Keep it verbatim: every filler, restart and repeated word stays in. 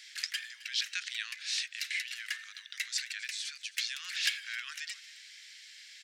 mais végétarien. Et puis voilà, donc de quoi se régaler, de se faire du bien. Euh, un délit.